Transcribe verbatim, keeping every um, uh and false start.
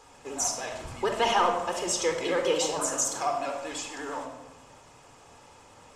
with the help of his drip irrigation system. Coming up this year on